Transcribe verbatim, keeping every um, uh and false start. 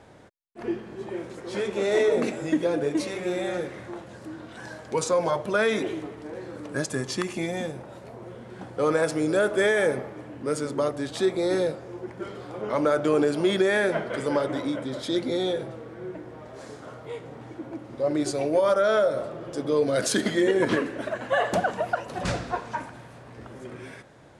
Chicken. He got that chicken. What's on my plate? That's that chicken. Don't ask me nothing unless it's about this chicken. I'm not doing this meeting because I'm about to eat this chicken. I need some water to go with my chicken.